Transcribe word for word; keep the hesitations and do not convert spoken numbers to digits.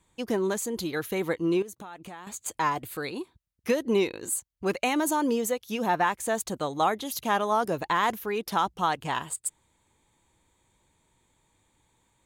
You can listen to your favorite news podcasts ad-free. Good news! With Amazon Music, you have access to the largest catalog of ad-free top podcasts.